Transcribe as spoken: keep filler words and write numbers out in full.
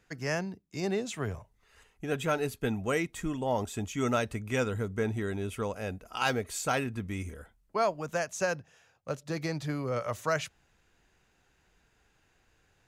again in Israel. You know, John, it's been way too long since you and I together have been here in Israel, and I'm excited to be here. Well, with that said, let's dig into a, a fresh